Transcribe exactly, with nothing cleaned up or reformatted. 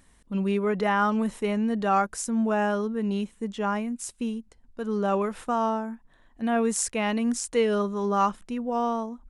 when we were down within the darksome well beneath the giant's feet, but lower far, and I was scanning still the lofty wall,